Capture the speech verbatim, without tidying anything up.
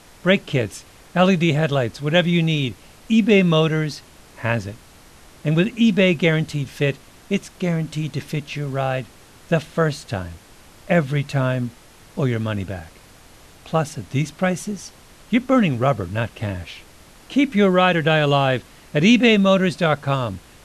brake kits, L E D headlights, whatever you need, eBay Motors has it. And with eBay Guaranteed Fit, it's guaranteed to fit your ride the first time, every time, or your money back. Plus, at these prices, you're burning rubber, not cash. Keep your ride or die alive at ebay motors dot com.